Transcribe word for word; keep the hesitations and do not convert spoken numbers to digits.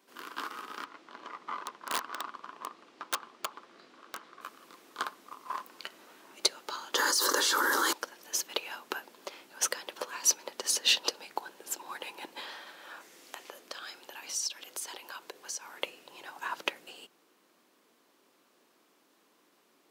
I do apologize for the shorter length of this video, but it was kind of a last minute decision to make one this morning, and at the time that I started setting up, it was already, you know, after eight.